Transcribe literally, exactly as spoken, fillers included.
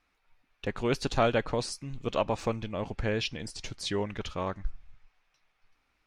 Der größte Teil der Kosten wird aber von den europäischen Institutionen getragen.